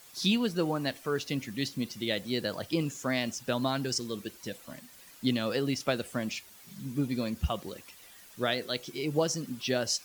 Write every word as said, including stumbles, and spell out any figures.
he was the one that first introduced me to the idea that, like, in France, Belmondo is a little bit different, you know, at least by the French movie-going public, right? Like, it wasn't just